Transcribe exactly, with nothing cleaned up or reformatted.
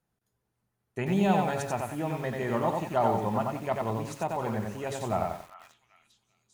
Tenía una estación meteorológica automática provista por energía solar.